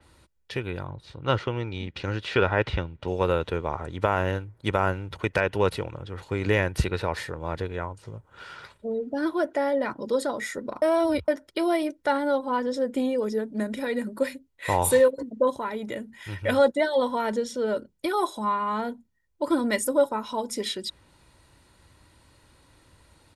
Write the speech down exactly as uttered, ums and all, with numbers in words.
这个样子，那说明你平时去的还挺多的，对吧？一般一般会待多久呢？就是会练几个小时吗？这个样子。我一般会待两个多小时吧，因为我因为一般的话，就是第一，我觉得门票有点贵，所以哦，我想多花一点。嗯哼，然后第二的话，就是因为滑，我可能每次会滑好几十